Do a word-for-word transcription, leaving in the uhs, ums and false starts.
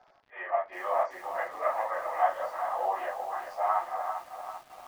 eh, batidos así con verduras como remolacha, zanahoria, con manzana,